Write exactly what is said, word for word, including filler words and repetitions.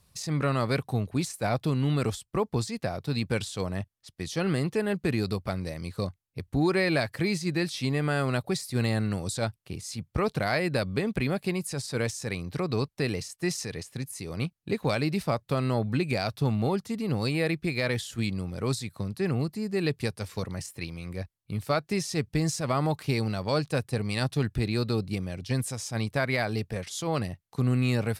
sembrano aver conquistato un numero spropositato di persone, specialmente nel periodo pandemico. Eppure la crisi del cinema è una questione annosa, che si protrae da ben prima che iniziassero a essere introdotte le stesse restrizioni, le quali di fatto hanno obbligato molti di noi a ripiegare sui numerosi contenuti delle piattaforme streaming. Infatti, se pensavamo che una volta terminato il periodo di emergenza sanitaria le persone, con un